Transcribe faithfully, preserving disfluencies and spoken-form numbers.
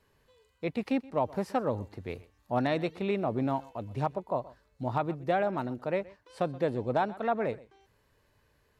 एटिकी professor रहुथिबे। अनाई देखिली नवीन अध्यापक महाविद्यालय मानकरे सद्य योगदान कला बेले